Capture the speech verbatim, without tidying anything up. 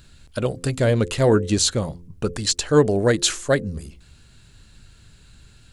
I don't think I am a coward, Giscon, but these terrible rites frighten me.